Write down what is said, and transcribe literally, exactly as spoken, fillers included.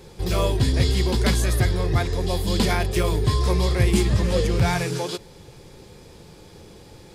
No, equivocarse es tan normal como follar, yo, como reír, como llorar, el modo